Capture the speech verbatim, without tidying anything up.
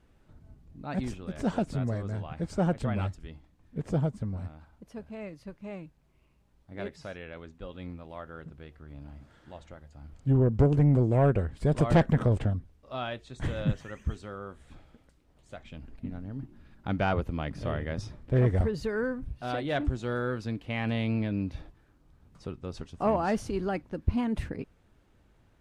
Not that's, usually. It's the Hudson way, man. It's the Hudson way. I try not to be. It's the Hudson way. Uh, it's okay. It's okay. I got it's excited. I was building the larder at the bakery, and I lost track of time. You were building the larder. See, that's larder. a technical term. Uh, it's just a sort of preserve section. Can you not hear me? I'm bad with the mic. Sorry, guys. There you a go. Preserve uh, Yeah, preserves and canning and sort of those sorts of things. Oh, I see. Like the pantry.